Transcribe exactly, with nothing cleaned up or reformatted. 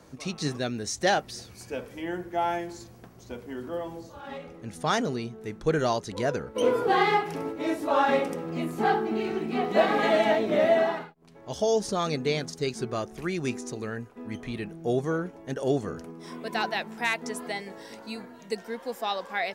teaches them the steps. Step here, guys. Step here, girls. And finally, they put it all together. It's black, it's white, it's helping you to get down, yeah, yeah. A whole song and dance takes about three weeks to learn, repeated over and over. Without that practice, then you the group will fall apart.